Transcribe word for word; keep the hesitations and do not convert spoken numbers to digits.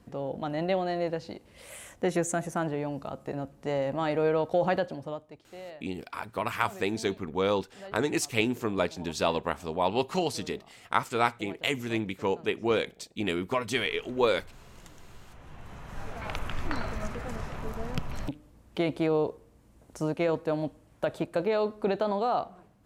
とまあ、年齢も年齢だしで出産してさんじゅうよんかってなってまあいろいろ後輩たちも育ってきて You know, I've got to have things open world. I think this came from Legend of Zelda Breath of the Wild. Well, of course it did. After that game, everything became, it worked. You know, we've got to do it. It'll work. 日系を続けようって思ったきっかけをくれたのが